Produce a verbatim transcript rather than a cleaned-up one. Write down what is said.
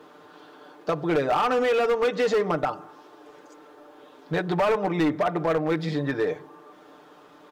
தப்பு கிடையாது. ஆணவமே இல்லாத முயற்சியே செய்ய மாட்டான். நேற்று பாலமுரளி பாட்டு பாட முயற்சி செஞ்சது